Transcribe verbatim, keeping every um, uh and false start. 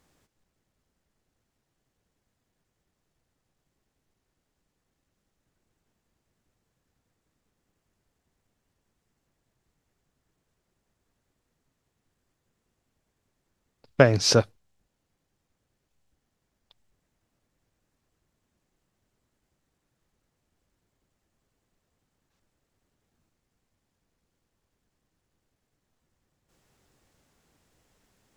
Pensa.